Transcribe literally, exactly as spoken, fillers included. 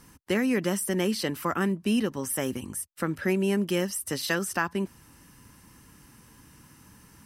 They're your destination for unbeatable savings, from premium gifts to show-stopping